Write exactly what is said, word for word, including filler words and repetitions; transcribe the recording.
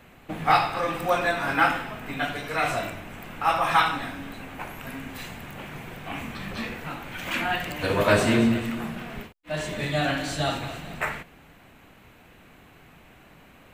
Hak perempuan dan anak tindak kekerasan, apa haknya? Terima kasih. Kasih penyiaran Islam.